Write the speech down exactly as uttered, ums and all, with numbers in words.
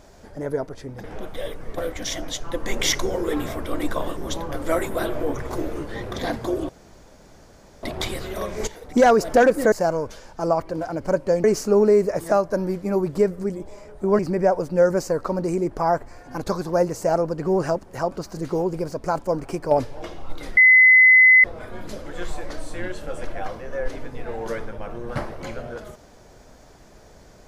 and every opportunity. But, uh, but I just said the big score really for Donegal was a very well worked goal, because that goal dictated almost. Yeah, we started to settle a lot, and, and I put it down very slowly. I felt, and we, you know, we give we we weren't maybe that was nervous. They're coming to Healy Park, and it took us a while to settle, but the goal helped helped us to the goal to give us a platform to kick on. We're just seeing serious physicality there, even you know around the middle, and even the